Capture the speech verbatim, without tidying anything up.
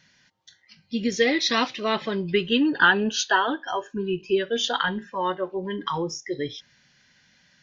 Die Gesellschaft war von Beginn an stark auf militärische Anforderungen ausgerichtet.